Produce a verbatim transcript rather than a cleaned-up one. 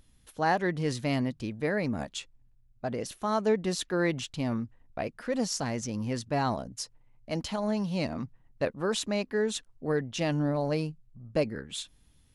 flattered his vanity very much, but his father discouraged him by criticizing his ballads and telling him that verse makers were generally beggars.